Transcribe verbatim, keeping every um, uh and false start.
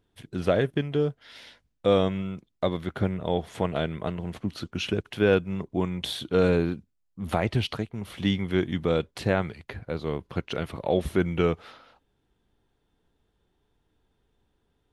Seilwinde. Ähm, aber wir können auch von einem anderen Flugzeug geschleppt werden und äh, weite Strecken fliegen wir über Thermik, also praktisch einfach Aufwinde.